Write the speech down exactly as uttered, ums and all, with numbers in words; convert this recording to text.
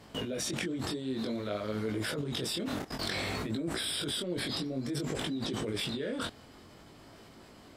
la sécurité dans la, les fabrications. Et donc ce sont effectivement des opportunités pour les filières.